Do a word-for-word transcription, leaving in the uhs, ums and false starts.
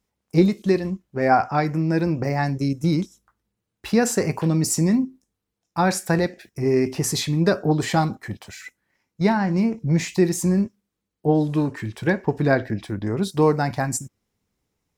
elitlerin veya aydınların beğendiği değil, piyasa ekonomisinin arz talep e, kesişiminde oluşan kültür. Yani müşterisinin olduğu kültüre popüler kültür diyoruz. Doğrudan kendisini